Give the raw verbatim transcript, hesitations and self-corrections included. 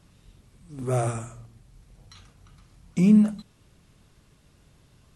و این